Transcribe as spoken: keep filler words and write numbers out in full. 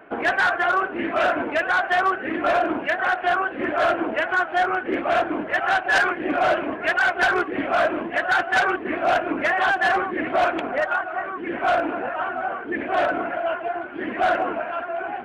የታሰሩት ይፈቱ የታሰሩት ይፈቱ የታሰሩት ይፈቱ የታሰሩት ይፈቱ የታሰሩት ይፈቱ የታሰሩት ይፈቱ የታሰሩት ይፈቱ የታሰሩት ይፈቱ የታሰሩት ይፈቱ ይፈቱ ይፈቱ